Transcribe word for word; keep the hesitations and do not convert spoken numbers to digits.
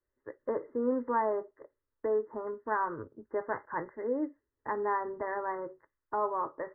it seems like they came from different countries, and then they're like, oh, well, this